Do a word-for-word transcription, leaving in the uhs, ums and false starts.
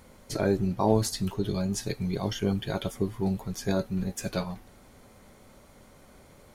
des alten Baus dient kulturellen Zwecken wie Ausstellungen, Theatervorführungen, Konzerten et cetera.